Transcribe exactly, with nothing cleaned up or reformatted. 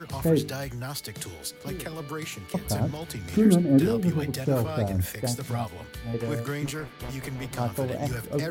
offers diagnostic tools like calibration kits and multimeters to help you identify and fix the problem. With Grainger, you can be confident you have every